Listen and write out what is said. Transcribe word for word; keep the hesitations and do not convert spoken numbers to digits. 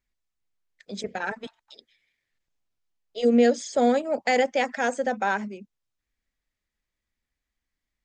de Barbie. E o meu sonho era ter a casa da Barbie.